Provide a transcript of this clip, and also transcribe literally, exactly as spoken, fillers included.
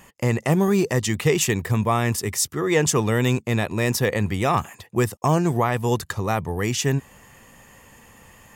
And Emory Education combines experiential learning in Atlanta and beyond with unrivaled collaboration